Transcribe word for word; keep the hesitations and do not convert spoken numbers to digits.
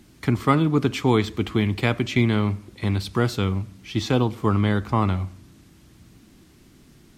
Confronted with a choice between cappuccino and espresso, she settled for an Americano.